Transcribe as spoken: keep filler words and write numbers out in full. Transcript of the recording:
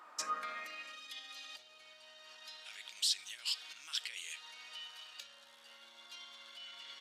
Avec Monseigneur Marc Hayet.